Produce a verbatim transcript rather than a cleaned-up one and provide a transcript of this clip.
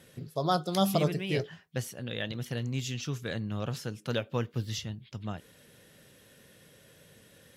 فما ما فرق كثير. بس انه يعني مثلا نيجي نشوف بانه راسل طلع بول بوزيشن، طب ما